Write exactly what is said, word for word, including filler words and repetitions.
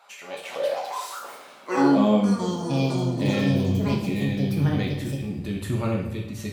instrument tracks. Um, and you can make two, do two hundred fifty-six